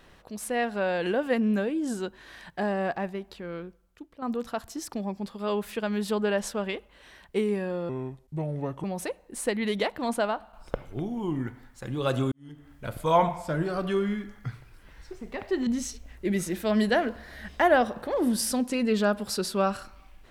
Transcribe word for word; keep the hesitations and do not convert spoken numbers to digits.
concert euh, Love and Noise euh, avec euh, tout plein d'autres artistes qu'on rencontrera au fur et à mesure de la soirée. Et euh, euh, bon, on va commencer. Salut les gars, comment ça va ? Ça roule. Salut Radio U. La forme. Salut Radio U. Est-ce que ça capte d'ici ? Eh bien c'est formidable. Alors, comment vous vous sentez déjà pour ce soir ?